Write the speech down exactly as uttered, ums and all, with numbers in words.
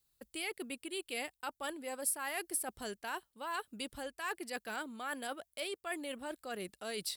प्रत्येक बिक्रीकेँ अपन व्यवसायक सफलता वा विफलताक जकाँ मानब एहि पर निर्भर करैत अछि।